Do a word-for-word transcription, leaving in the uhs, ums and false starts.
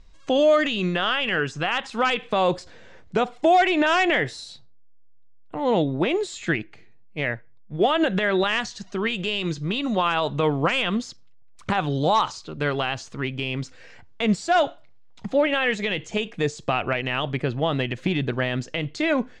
forty-niners. That's right, folks. The forty-niners on a little win streak here. Won their last three games. Meanwhile, the Rams have lost their last three games. And so, forty-niners are going to take this spot right now because, one, they defeated the Rams, and two,